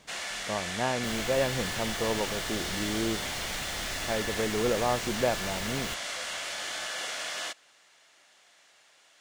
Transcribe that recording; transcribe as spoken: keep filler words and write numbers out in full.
ก่อนหน้านี้ก็ยังเห็นทำตัวปกติดีใครจะไปรู้หรือว่าคิดแบบนั้น